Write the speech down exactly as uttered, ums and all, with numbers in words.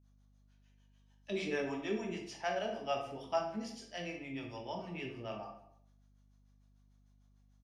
Agaraw-nni win yettḥaran ɣef uxxam-is ad nini bɣu i yeḍra.